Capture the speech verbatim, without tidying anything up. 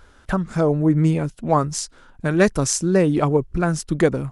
Come home with me at once, and let us lay our plans together.